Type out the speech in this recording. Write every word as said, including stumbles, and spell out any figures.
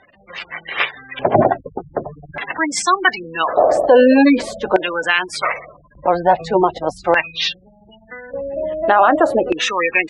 When somebody knocks, the least you can do is answer. Or is that too much of a stretch? Now, I'm just making sure you're going